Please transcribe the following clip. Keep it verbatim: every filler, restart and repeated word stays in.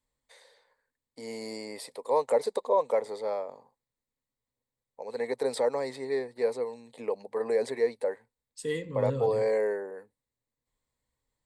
Y si toca bancarse, toca bancarse. O sea, vamos a tener que trenzarnos ahí si llega a ser un quilombo, pero lo ideal sería evitar Sí, me parece para válido. poder